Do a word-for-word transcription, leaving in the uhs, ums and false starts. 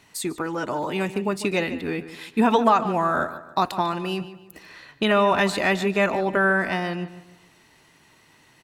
super little. You know, I think once you get into it, you have a lot more autonomy, you know, as as you get older, and